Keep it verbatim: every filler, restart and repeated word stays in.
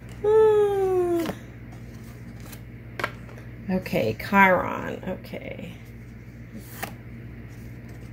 Okay, Chiron. Okay.